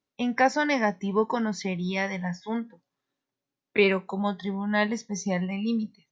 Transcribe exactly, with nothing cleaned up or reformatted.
En caso negativo conocería del asunto, pero como Tribunal Especial de Límites.